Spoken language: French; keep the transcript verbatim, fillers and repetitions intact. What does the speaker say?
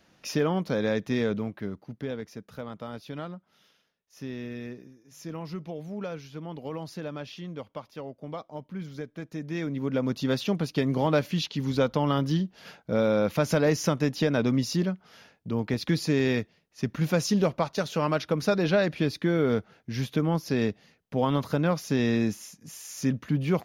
excellente. Elle a été donc coupée avec cette trêve internationale. C'est, c'est l'enjeu pour vous, là, justement, de relancer la machine, de repartir au combat. En plus, vous êtes peut-être aidé au niveau de la motivation parce qu'il y a une grande affiche qui vous attend lundi euh, face à l'A S Saint-Etienne à domicile. Donc, est-ce que c'est, c'est plus facile de repartir sur un match comme ça déjà ? Et puis, est-ce que, justement, c'est, pour un entraîneur, c'est, c'est le plus dur